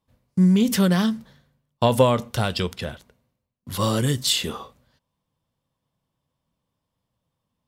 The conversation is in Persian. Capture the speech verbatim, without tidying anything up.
میتونم؟ هاوارد تعجب کرد. وارد شو.